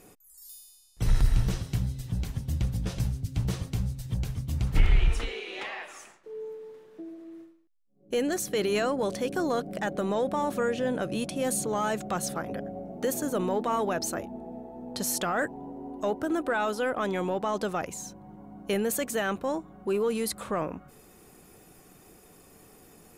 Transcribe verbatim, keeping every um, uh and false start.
In this video, we'll take a look at the mobile version of E T S Live Bus Finder. This is a mobile website. To start, open the browser on your mobile device. In this example, we will use Chrome.